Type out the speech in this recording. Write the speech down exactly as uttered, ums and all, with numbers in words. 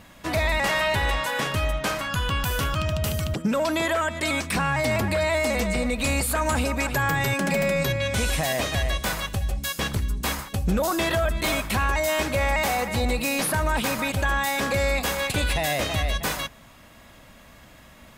नून रोटी खाएंगे, जिंदगी संग ही बिताएंगे। ठीक है, नून रोटी खाएंगे, जिंदगी संग ही बिताएंगे। ठीक है।